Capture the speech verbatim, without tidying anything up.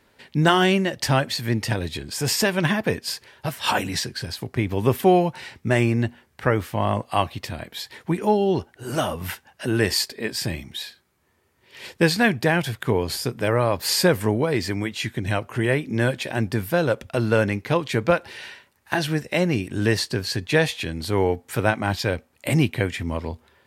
Nine types of intelligence, the seven habits of highly successful people, the four main profile archetypes. We all love a list, it seems. There's no doubt, of course, that there are several ways in which you can help create, nurture and develop a learning culture. But as with any list of suggestions, or for that matter, any coaching model,